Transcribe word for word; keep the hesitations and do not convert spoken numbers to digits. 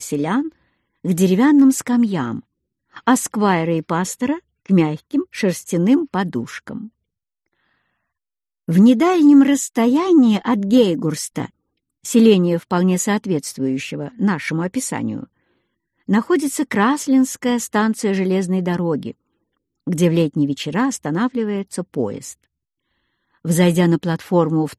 селян к деревянным скамьям, а сквайра и пастора — к мягким шерстяным подушкам. В недальнем расстоянии от Гейгурста, селения вполне соответствующего нашему описанию, находится Краслинская станция железной дороги, где в летние вечера останавливается поезд. Взойдя на платформу в